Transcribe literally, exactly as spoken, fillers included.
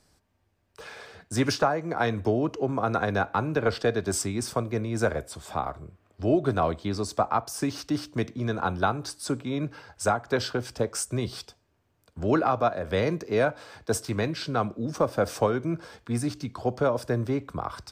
Sie besteigen ein Boot, um an eine andere Stelle des Sees von Genezareth zu fahren. Wo genau Jesus beabsichtigt, mit ihnen an Land zu gehen, sagt der Schrifttext nicht. Wohl aber erwähnt er, dass die Menschen am Ufer verfolgen, wie sich die Gruppe auf den Weg macht.